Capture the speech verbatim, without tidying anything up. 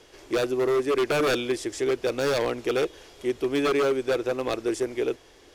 याचबरोबर जे रिटायर झालेले शिक्षक आहेत त्यांनाही आवाहन केलं की तुम्ही जर या विद्यार्थ्यांना मार्गदर्शन केलं